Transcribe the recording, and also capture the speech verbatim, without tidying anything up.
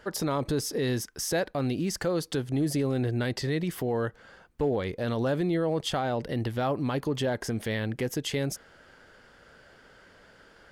Short synopsis is set on the east coast of New Zealand in nineteen eighty-four. Boy, an eleven-year-old child and devout Michael Jackson fan, gets a chance